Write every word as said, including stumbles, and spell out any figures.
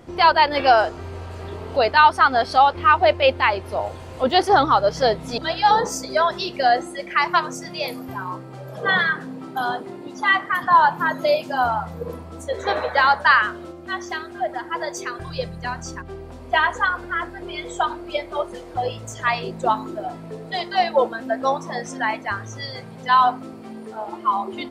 掉在那个轨道上的时候，它会被带走。我觉得是很好的设计。我们又使用一格式开放式链条，那呃，你现在看到了它这个尺寸比较大，那相对的它的强度也比较强，加上它这边双边都是可以拆装的，所以对于我们的工程师来讲是比较呃好去